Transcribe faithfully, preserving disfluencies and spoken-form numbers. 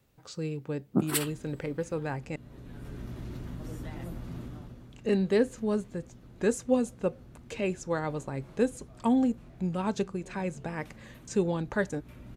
actually would be released in the paper so that I can. And this was the this was the case where I was like, this only logically ties back to one person.